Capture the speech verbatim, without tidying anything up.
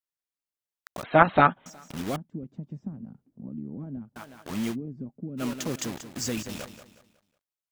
Kwa sasa ni watu wachache sana walioana wenye uwezo wa kuwa na mtoto zaidi.